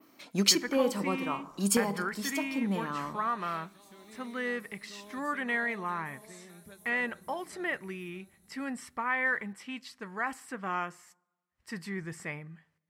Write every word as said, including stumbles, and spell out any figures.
육십 대에 접어들어 이제야 듣기 시작했네요. To live extraordinary lives and ultimately to inspire and teach the rest of us to do the same.